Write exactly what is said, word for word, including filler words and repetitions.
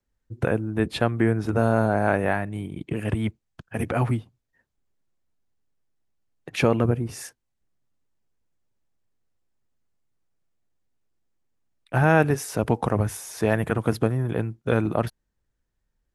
التشامبيونز ده يعني غريب، غريب قوي. ان شاء الله باريس. اه لسه بكره، بس يعني كانوا كسبانين الإن- الارسنال.